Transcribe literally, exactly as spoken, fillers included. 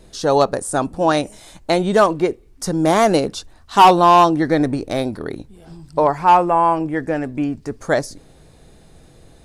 show up at some point, and you don't get to manage how long you're going to be angry yeah. or how long you're going to be depressed.